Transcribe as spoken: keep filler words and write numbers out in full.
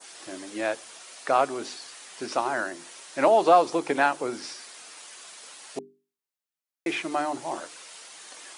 him. And yet, God was desiring. And all I was looking at was the of my own heart.